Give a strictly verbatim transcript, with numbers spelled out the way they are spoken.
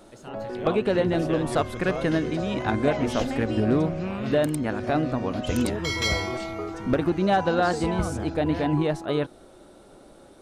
Bagi kalian yang belum subscribe channel ini, agar di subscribe dulu dan nyalakan tombol loncengnya. Berikut ini adalah jenis ikan-ikan hias air